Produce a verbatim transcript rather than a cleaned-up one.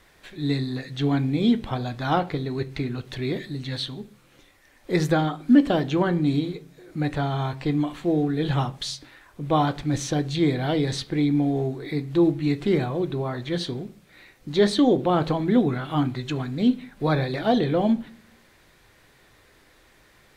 lil-Ġwanni bħala dak li wittilu t-triq li Ġesu. Iżda meta Ġwanni meta kien maqful il-ħabs bat messaġġiera jesprimu id-dubji tiegħu dwar Ġesu, Ġesu bathom lura għand Ġwanni wara li qalilhom